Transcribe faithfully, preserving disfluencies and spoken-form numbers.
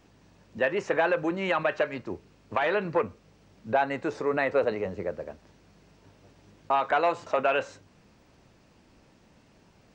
Jadi segala bunyi yang macam itu, violent pun, dan itu serunai, itu saja yang saya katakan. Uh, kalau saudara